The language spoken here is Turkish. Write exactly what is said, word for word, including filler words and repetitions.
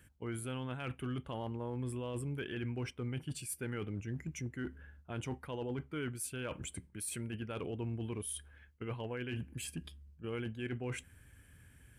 O yüzden ona her türlü tamamlamamız lazım da elim boş dönmek hiç istemiyordum çünkü. Çünkü hani çok kalabalıktı ve biz şey yapmıştık. Biz şimdi gider odun buluruz. Böyle havayla gitmiştik. Böyle geri boş